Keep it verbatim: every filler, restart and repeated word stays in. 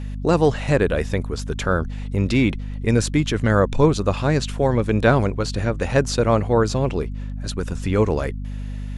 Level-headed, I think, was the term. Indeed, in the speech of Mariposa, the highest form of endowment was to have the head set on horizontally, as with a theodolite.